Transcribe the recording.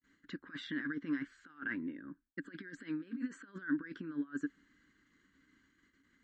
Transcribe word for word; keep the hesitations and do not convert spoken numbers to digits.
to question everything I thought I knew. It's like you were saying, maybe the cells aren't breaking the laws of